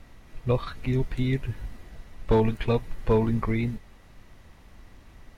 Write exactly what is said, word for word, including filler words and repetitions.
Lough Gielphead Bowling Club, Bowling Green